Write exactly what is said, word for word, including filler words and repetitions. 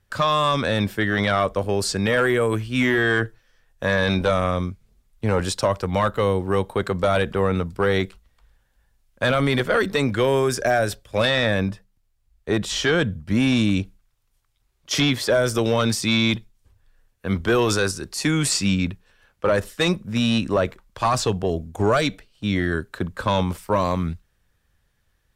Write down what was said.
calm and figuring out the whole scenario here. And, um, you know, just talk to Marco real quick about it during the break. And, I mean, if everything goes as planned, it should be Chiefs as the one seed and Bills as the two seed. But I think the, like, possible gripe here could come from